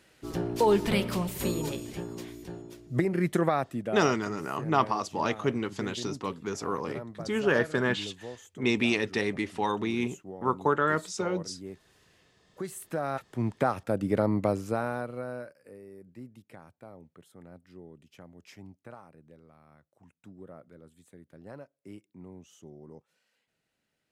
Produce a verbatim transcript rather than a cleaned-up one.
Oltre i confini. Ben ritrovati da... No, no, no, no, no, not possible. I couldn't have finished this book this early. Because usually I finish maybe a day before we record our episodes. Questa puntata di Gran Bazar è dedicata a un personaggio, diciamo, centrale della cultura della Svizzera italiana e non solo.